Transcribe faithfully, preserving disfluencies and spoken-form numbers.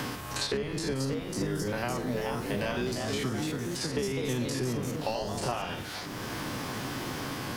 Stay in tune. Stay in tune. You're going to have more, and that is the truth. Stay in tune all the time.